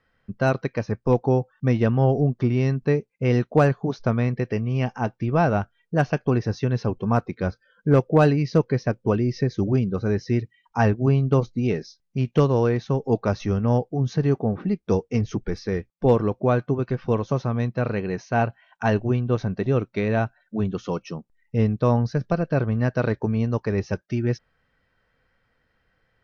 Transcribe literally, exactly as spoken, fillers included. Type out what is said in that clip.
Comentarte que hace poco me llamó un cliente el cual justamente tenía activada las actualizaciones automáticas, lo cual hizo que se actualice su Windows, es decir, al Windows diez, y todo eso ocasionó un serio conflicto en su P C, por lo cual tuve que forzosamente regresar al Windows anterior, que era Windows ocho. Entonces, para terminar, te recomiendo que desactives